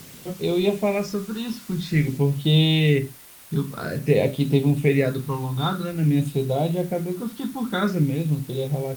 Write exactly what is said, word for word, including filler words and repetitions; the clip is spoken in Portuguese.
Eu ia falar sobre isso contigo, porque eu- até aqui teve um feriado prolongado, né, na minha cidade, e acabou que eu fiquei por casa mesmo, eu queria relaxar.